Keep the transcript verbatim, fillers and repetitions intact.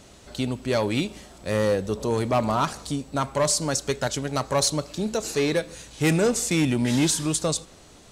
aqui no Piauí, é, doutor Ribamar, que na próxima expectativa, na próxima quinta-feira, Renan Filho, ministro dos Transportes,